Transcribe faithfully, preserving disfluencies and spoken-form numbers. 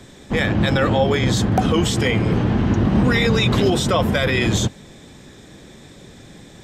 Yeah, and they're always posting really cool stuff that is